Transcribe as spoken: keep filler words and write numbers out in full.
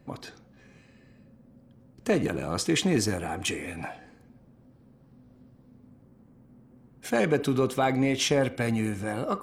Mat. Tegye le azt, és nézzen rám, Jane. Fejbe tudott vágni egy serpenyővel,